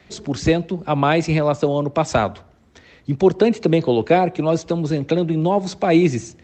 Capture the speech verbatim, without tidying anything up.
por cento a mais em relação ao ano passado. Importante também colocar que nós estamos entrando em novos países